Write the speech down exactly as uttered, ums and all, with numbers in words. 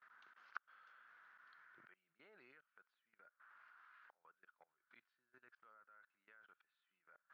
Veuillez bien lire, faites suivant. On va dire qu'on veut utiliser l'explorateur client, je fais suivant.